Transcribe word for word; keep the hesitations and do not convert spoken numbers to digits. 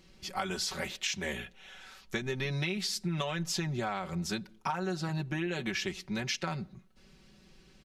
alles recht schnell. Denn in den nächsten neunzehn Jahren sind alle seine Bildergeschichten entstanden.